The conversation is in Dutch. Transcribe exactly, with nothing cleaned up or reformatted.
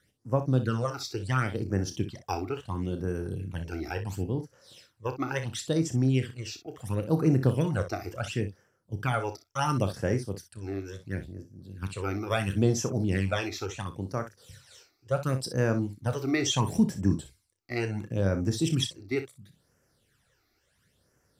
wat me de laatste jaren, ik ben een stukje ouder dan, de, dan, dan jij bijvoorbeeld, wat me eigenlijk steeds meer is opgevallen, ook in de coronatijd, als je elkaar wat aandacht geeft, want toen ja, had je weinig mensen om je heen, weinig sociaal contact, dat dat, um, dat, dat de mensen zo goed doet. En um, dus het is mis, dit,